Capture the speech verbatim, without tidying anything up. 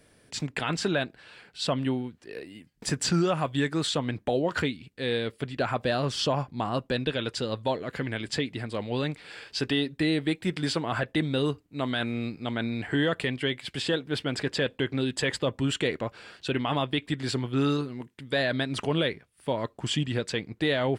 sådan grænseland, som jo øh, til tider har virket som en borgerkrig, øh, fordi der har været så meget banderelateret vold og kriminalitet i hans område, ikke? Så det, det er vigtigt ligesom at have det med, når man, når man hører Kendrick, specielt hvis man skal til at dykke ned i tekster og budskaber, så er det meget, meget vigtigt ligesom at vide, hvad er mandens grundlag for at kunne sige de her ting. Det er jo